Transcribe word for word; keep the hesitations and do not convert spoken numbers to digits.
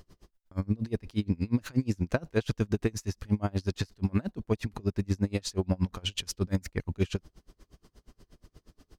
ну, є такий механізм, та? Те, що ти в дитинстві сприймаєш за чисту монету, потім, коли ти дізнаєшся, умовно кажучи, в студентські роки, що